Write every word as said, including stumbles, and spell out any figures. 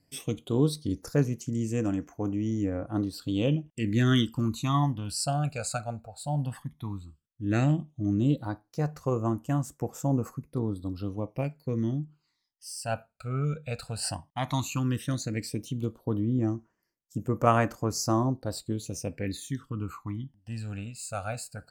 fructose, qui est très utilisé dans les produits euh, industriels, eh bien, il contient de cinq à cinquante pour cent de fructose. Là, on est à quatre-vingt-quinze pour cent de fructose, donc je ne vois pas comment ça peut être sain. Attention, méfiance avec ce type de produit, hein, qui peut paraître sain parce que ça s'appelle sucre de fruits. Désolé, ça reste